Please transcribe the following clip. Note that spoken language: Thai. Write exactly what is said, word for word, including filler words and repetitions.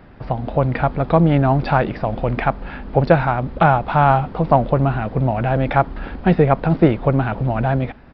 สองคนครับแล้วก็มีน้องชายอีกสองคนครับผมจะหาพาทั้งสองคนมาหาคุณหมอได้ไหมครับไม่สิครับทั้งสี่คนมาหาคุณหมอได้ไหมครับ